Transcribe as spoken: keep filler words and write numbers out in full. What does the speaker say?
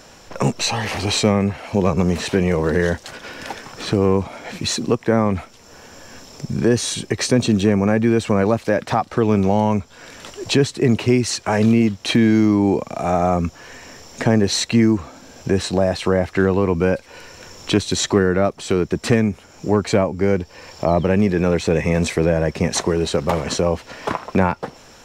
Oh, sorry for the sun. Hold on, let me spin you over here. So if you look down, this extension jam, when I do this, when I left that top purlin long, just in case I need to um, kind of skew this last rafter a little bit, just to square it up so that the tin works out good. Uh, but I need another set of hands for that. I can't square this up by myself. Not